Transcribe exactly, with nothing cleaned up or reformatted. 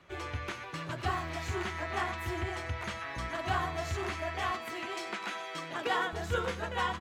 Agata szuka pracy, Agata szuka pracy, Agata szuka pracy.